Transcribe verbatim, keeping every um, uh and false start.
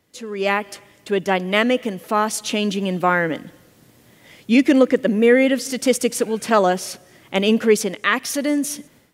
to react to a dynamic and fast-changing environment. You can look at the myriad of statistics that will tell us an increase in accidents,